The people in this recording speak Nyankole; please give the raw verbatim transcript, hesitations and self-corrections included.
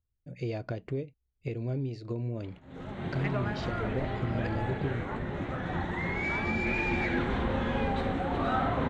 eya katwe erimu amaizi g'omwonyo kandi nishangwa omu mwanya gutarikumwe.